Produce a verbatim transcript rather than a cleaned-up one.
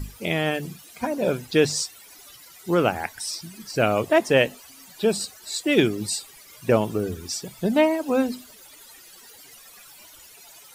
and kind of just relax. So that's it. Just snooze, don't lose. And that was